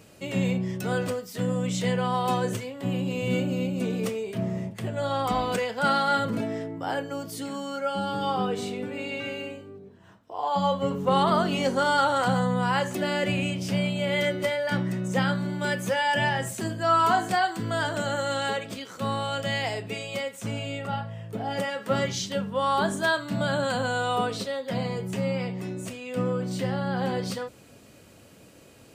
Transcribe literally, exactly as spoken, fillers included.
منو تو شرازیمی کنار هم منو تو راشمی پا به پای هم از نریچه دلم زمتر از صدا زمر کی خاله بیتی و بره پشت بازم عاشقت سی و چشم